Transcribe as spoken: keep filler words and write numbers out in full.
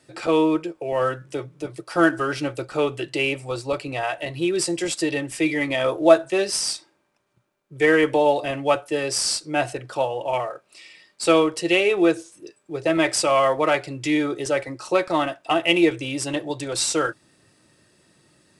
code or the, the current version of the code that Dave was looking at, and he was interested in figuring out what this variable and what this method call are. So today with, with M X R, what I can do is I can click on any of these and it will do a search.